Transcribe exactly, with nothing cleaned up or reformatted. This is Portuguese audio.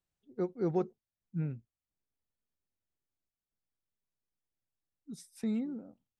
Eu, eu vou. Hum, sim,